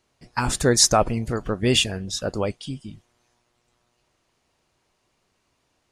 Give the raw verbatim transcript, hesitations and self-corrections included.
After stopping for provisions at Waikiki.